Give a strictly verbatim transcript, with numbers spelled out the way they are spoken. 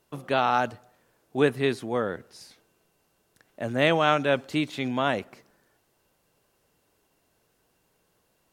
of God with his words. And they wound up teaching Mike